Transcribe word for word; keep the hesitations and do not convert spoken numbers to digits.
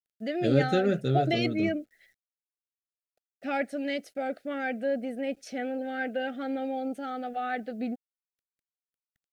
Değil mi Evet, ya? evet, evet, evet. Nickelodeon Cartoon Network vardı, Disney Channel vardı, Hannah Montana vardı. Bil